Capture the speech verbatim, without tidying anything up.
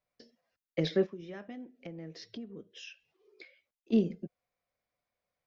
es refugiaven en els quibuts i,